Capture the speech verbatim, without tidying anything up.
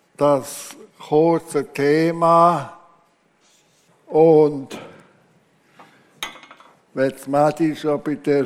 das kurze Thema und wenn Madi schon bei der